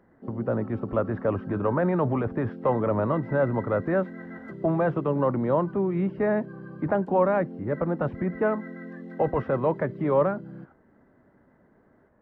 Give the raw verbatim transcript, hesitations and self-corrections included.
που ήταν εκεί στο πλατή καλοσυγκεντρωμένοι, είναι ο βουλευτής των Γραμμενών της Νέας Δημοκρατίας, που μέσω των γνωριμιών του είχε, ήταν κοράκι, έπαιρνε τα σπίτια όπως εδώ, κακή ώρα,